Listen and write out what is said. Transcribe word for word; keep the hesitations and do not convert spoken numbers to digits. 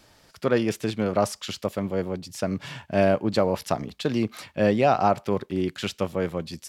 w której jesteśmy wraz z Krzysztofem Wojewodzicem udziałowcami, czyli ja, Artur i Krzysztof Wojewodzic